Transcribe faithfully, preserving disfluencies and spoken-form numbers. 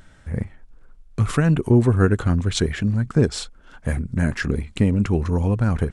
Okay. A friend overheard a conversation like this, and naturally came and told her all about it.